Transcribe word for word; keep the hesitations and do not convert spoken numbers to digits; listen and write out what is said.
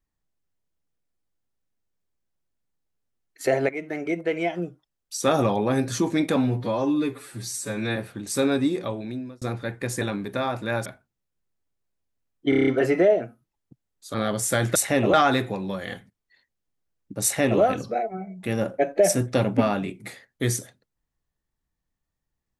سهلة جدا جدا يعني. سهلة والله. انت شوف مين كان متألق في السنة في السنة دي، او مين مثلا خد كاس العالم بتاعها هتلاقيها سهلة. يبقى زيدان. بس انا بس سألت، بس حلو خلاص. عليك والله يعني. بس حلو خلاص حلو. بقى. كده خدتها. ستة أربعة ليك. اسأل.